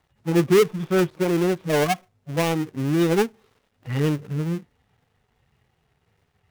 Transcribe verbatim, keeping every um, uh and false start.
So we did for the first twenty minutes, we're up one nil, and um,